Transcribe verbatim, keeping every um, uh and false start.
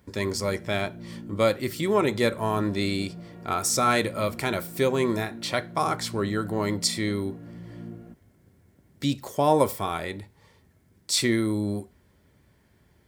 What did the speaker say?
things like that. But if you want to get on the uh, side of kind of filling that checkbox where you're going to be qualified to